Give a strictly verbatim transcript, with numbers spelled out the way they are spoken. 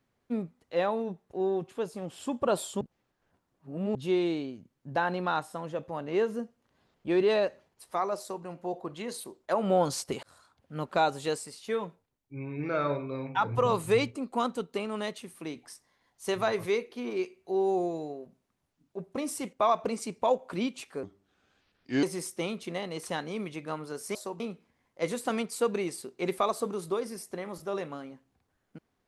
É o, o tipo assim, um suprassumo um de, da animação japonesa. E eu iria fala sobre um pouco disso. É o Monster. No caso, já assistiu? Não, não. Aproveita enquanto tem no Netflix. Você vai ver que o, o principal, a principal crítica existente, né, nesse anime, digamos assim, sobre, é justamente sobre isso. Ele fala sobre os dois extremos da Alemanha.